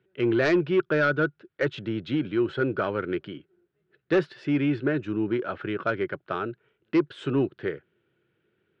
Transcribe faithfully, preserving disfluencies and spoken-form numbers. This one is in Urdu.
انگلینڈ کی قیادت H D G Leveson Gower نے کی۔ ٹیسٹ سیریز میں جنوبی افریقہ کے کپتان ٹپ سنوک تھے۔